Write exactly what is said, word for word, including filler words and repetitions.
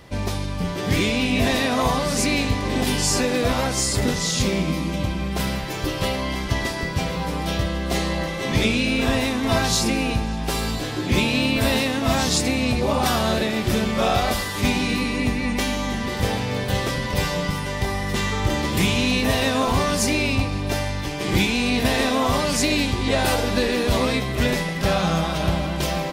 Bine o zi se va sfârși, nimeni va ști, nimeni va ști oare când va fi. Vine o zi, vine o zi, iar de